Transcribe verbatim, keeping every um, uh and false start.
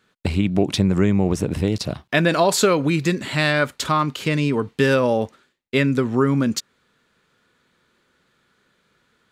he walked in the room or was at the theater. And then also we didn't have Tom Kenny or Bill in the room until